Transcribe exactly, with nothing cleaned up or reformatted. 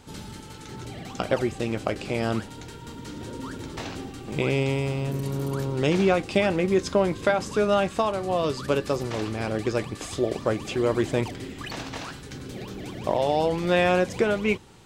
uh, everything if I can. And maybe I can. Maybe it's going faster than I thought it was, but it doesn't really matter because I can float right through everything. Oh man, it's gonna be